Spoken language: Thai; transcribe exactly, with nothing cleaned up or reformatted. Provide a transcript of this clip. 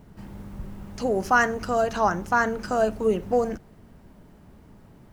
ถูฟันเคยถอนฟันเคยขูดหินปูน